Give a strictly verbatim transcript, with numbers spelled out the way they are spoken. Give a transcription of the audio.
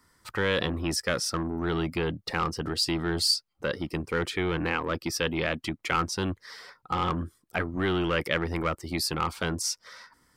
after it, and he's got some really good, talented receivers that he can throw to. And now, like you said, you add Duke Johnson. Um, I really like everything about the Houston offense.